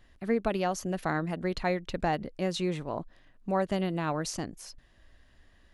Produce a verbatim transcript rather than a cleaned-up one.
Everybody else in the farm had retired to bed, as usual, more than an hour since.